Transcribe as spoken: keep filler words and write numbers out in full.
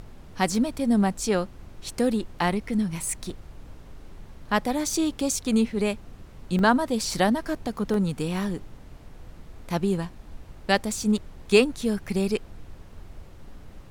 初めての街を一人歩くのが好き。新しい景色に触れ、今まで知らなかったことに出会う。旅は私に元気をくれる。